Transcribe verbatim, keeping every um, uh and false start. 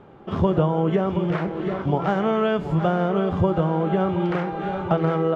خدایم معرف بر خدایم.